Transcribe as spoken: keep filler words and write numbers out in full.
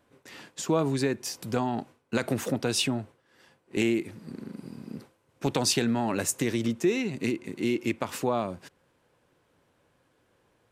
Soit vous êtes dans la confrontation et potentiellement la stérilité et, et, et parfois